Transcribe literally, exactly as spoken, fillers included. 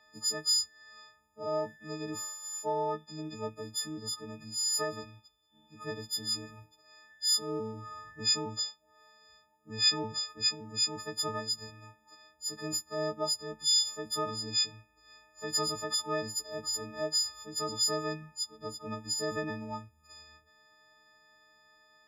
It's x, uh, negative four being divided by two is going to be seven equated to zero. So we should, we should, we should, we should factorize them. Second step, last step is factorization. Factors of x squared is x and x. Factors of seven, so that's going to be seven and one.